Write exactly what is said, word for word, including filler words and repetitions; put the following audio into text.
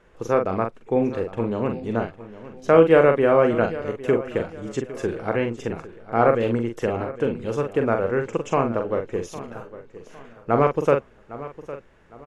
호사나맛 공 대통령은 이날 사우디아라비아와 이란, 에티오피아, 이집트, 아르헨티나, 아랍에미리트 연합 등 여섯 개 나라를 초청한다고 발표했습니다. 라마포사